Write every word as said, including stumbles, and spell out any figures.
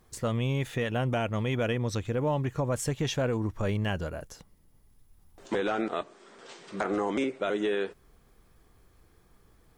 اسلامی فعلا برنامه‌ای برای مذاکره با آمریکا و سه کشور اروپایی ندارد. فعلا برنامه‌ای برای